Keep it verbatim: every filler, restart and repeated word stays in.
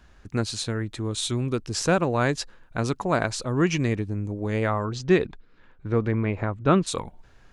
It's necessary to assume that the satellites as a class originated in the way ours did, though they may have done so.